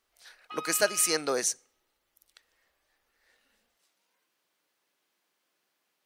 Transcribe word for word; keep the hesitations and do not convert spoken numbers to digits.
Lo que está diciendo es,